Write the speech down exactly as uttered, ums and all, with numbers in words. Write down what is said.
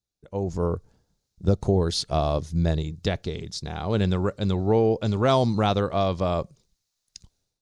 over the course of many decades now, and in the in the role in the realm rather of uh,